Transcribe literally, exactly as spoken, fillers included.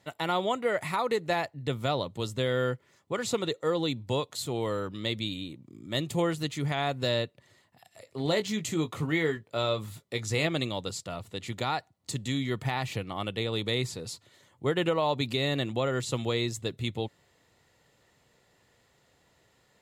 And I wonder, how did that develop? Was there, what are some of the early books or maybe mentors that you had that led you to a career of examining all this stuff, that you got to do your passion on a daily basis? Where did it all begin, and what are some ways that people...